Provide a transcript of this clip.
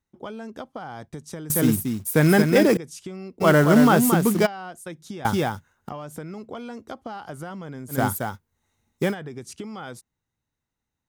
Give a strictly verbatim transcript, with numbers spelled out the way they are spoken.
ƙwallon ƙafa ta Chelsea, sannan ɗaya daga cikin ƙwararrun masu buga tsakiya a wasannin ƙwallon ƙafa a zamaninsa, yana daga cikin masu